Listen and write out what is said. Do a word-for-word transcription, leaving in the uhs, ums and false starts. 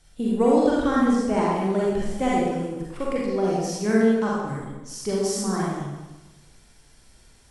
He rolled upon his back and lay pathetically with crooked legs yearning upward, still smiling.